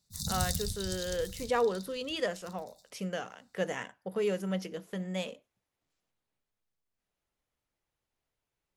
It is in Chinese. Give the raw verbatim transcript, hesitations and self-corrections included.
呃，就是聚焦我的注意力的时候听的歌单，我会有这么几个分类。